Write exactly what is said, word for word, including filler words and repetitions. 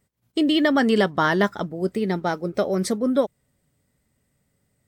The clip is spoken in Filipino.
Hindi naman nila balak abuti ng bagong taon sa bundok.